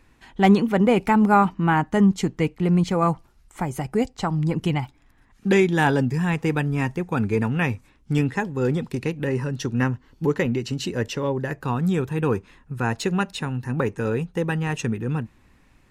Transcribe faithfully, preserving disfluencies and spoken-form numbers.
là những vấn đề cam go mà tân Chủ tịch Liên minh châu Âu phải giải quyết trong nhiệm kỳ này. Đây là lần thứ hai Tây Ban Nha tiếp quản ghế nóng này, nhưng khác với nhiệm kỳ cách đây hơn chục năm, bối cảnh địa chính trị ở châu Âu đã có nhiều thay đổi và trước mắt trong tháng bảy tới, Tây Ban Nha chuẩn bị đối mặt